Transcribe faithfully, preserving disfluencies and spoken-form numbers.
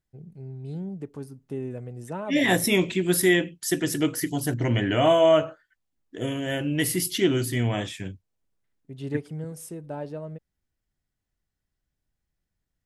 Em mim, depois de ter É, amenizado? assim, o que você, você percebeu que se concentrou melhor, é, nesse estilo, assim, eu acho. Eu diria que minha ansiedade, ela